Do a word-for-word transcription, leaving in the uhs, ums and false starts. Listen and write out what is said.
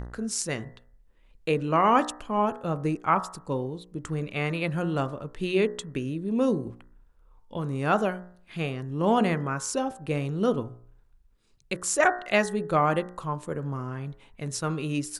consent. A large part of the obstacles between Annie and her lover appeared to be removed. On the other hand, Lorna and myself gained little, except as regarded comfort of mind and some ease